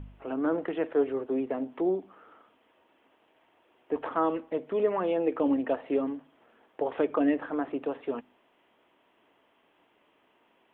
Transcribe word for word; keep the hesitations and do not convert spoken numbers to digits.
Clamem que j'ai fait aujourd'hui dans tous les trams et tous les moyens de communication pour faire connaître ma situation.